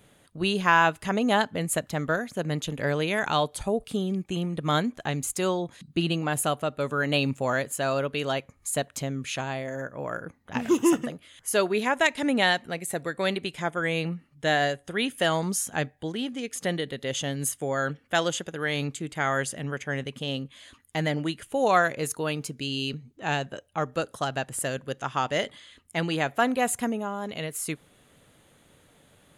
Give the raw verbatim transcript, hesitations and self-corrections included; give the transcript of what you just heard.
We have coming up in September, as I mentioned earlier, our Tolkien-themed month. I'm still beating myself up over a name for it, so it'll be like Septemshire or I don't know, something. So we have that coming up. Like I said, we're going to be covering the three films, I believe the extended editions for Fellowship of the Ring, Two Towers, and Return of the King. And then week four is going to be uh, the, our book club episode with The Hobbit. And we have fun guests coming on, and it's super